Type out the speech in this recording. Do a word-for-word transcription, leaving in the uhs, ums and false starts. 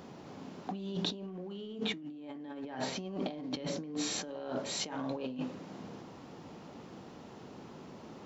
Wee Kim Wee, Juliana Yasin, and Jasmine Se Xiang Wei.